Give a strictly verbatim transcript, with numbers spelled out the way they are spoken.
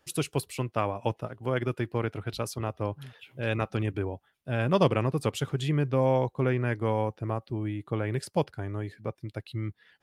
już coś posprzątała, o tak, bo jak do tej pory trochę czasu na to, na to nie było. No dobra, no to co, przechodzimy do kolejnego tematu i kolejnych spotkań, no i chyba tym takim